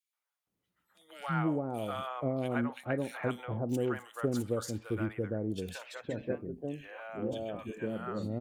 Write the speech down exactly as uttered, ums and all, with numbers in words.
Wow. Wow. Um, I Um, don't I don't I I have I no have no frame of reference Frame of closer to reference that that he said either. that either. ChatGPT? ChatGPT? Yeah, Yeah, yeah. yeah, bro.